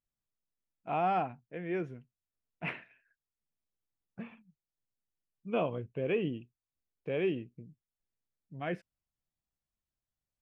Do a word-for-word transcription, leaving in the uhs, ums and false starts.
Ah, é mesmo. Não, mas peraí, peraí. Mas